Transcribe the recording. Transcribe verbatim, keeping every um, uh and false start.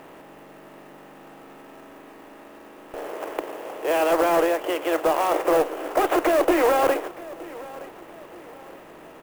Yeah, that Rowdy, I can't get him to the hospital. What's it gonna be, Rowdy?